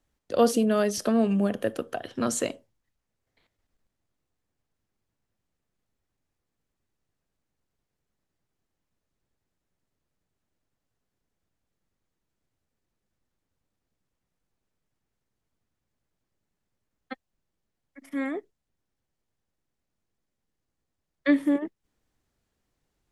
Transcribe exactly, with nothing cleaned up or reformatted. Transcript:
O si no, es como muerte total, no sé. Ujú, ujú.